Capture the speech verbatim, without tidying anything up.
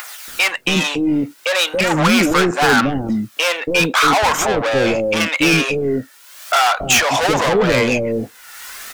in a in a new way for them, in a powerful way, in a uh, Jehovah way,